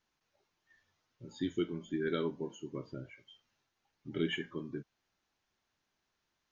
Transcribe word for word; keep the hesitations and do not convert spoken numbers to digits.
Así fue considerado por sus vasallos, reyes contemporáneos.